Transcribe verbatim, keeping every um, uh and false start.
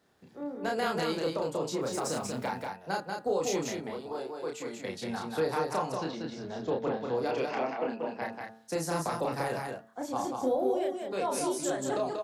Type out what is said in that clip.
嗯，那那样的一个动作基本上是很敏感的。那那过去美国因为会去北京啊，所以他这种事情只能做不能说，要求台湾不能公开，这次他把公开了，而且是国务院主动批准的。